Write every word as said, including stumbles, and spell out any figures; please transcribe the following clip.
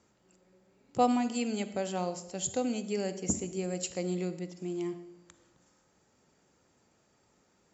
помоги мне пожалуйста, что мне делать если девочка не любит меня?